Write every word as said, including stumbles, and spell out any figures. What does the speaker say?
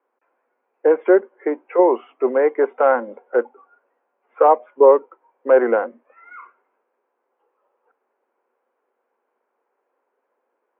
Instead, he chose to make a stand at Sharpsburg, Maryland.